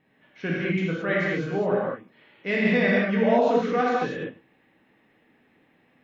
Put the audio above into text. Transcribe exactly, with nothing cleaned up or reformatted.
should be to the praise of his glory. In him you also trusted,